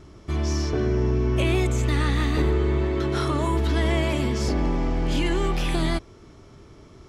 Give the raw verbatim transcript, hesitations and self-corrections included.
It's not hopeless. You can